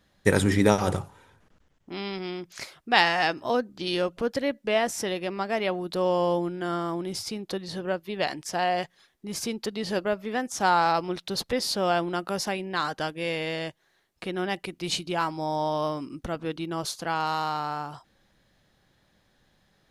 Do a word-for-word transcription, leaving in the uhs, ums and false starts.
Si era suicidata. Mhm. Beh, oddio, potrebbe essere che magari ha avuto un, un istinto di sopravvivenza. eh. L'istinto di sopravvivenza molto spesso è una cosa innata che, che non è che decidiamo proprio di nostra,